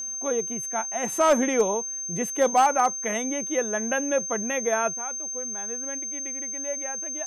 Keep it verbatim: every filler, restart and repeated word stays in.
कोई इसका ऐसा वीडियो जिसके बाद आप कहेंगे कि ये लंदन में पढ़ने गया था तो कोई मैनेजमेंट की डिग्री के लिए गया था कि